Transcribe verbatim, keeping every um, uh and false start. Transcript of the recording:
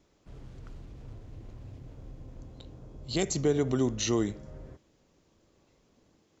я тебя люблю джой